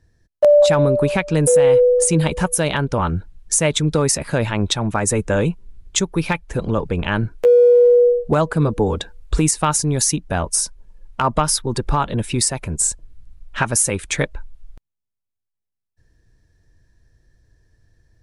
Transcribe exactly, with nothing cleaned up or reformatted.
Chào mừng quý khách lên xe, xin hãy thắt dây an toàn. Xe chúng tôi sẽ khởi hành trong vài giây tới. Chúc quý khách thượng lộ bình an. Welcome aboard. Please fasten your seatbelts. Our bus will depart in a few seconds. Have a safe trip.